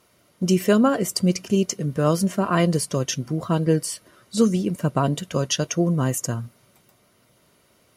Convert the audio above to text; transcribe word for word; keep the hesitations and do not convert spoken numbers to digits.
Die Firma ist Mitglied im Börsenverein des deutschen Buchhandels sowie im Verband Deutscher Tonmeister.